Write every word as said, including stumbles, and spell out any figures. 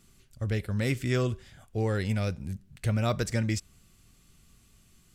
or Baker Mayfield, or, you know, coming up, it's going to be